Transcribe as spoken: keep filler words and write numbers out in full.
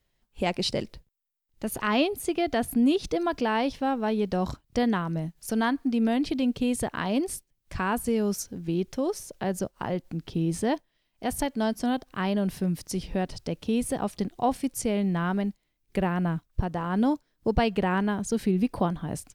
hergestellt. Das Einzige, das nicht immer gleich war, war jedoch der Name. So nannten die Mönche den Käse einst Caseus Vetus, also alten Käse. Erst seit neunzehnhunderteinundfünfzig hört der Käse auf den offiziellen Namen Grana Padano, wobei Grana so viel wie Korn heißt.